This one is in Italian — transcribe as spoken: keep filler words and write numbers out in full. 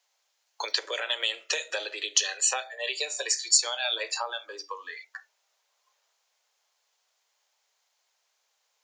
Contemporaneamente, dalla dirigenza viene richiesta l'iscrizione alla Italian Baseball League.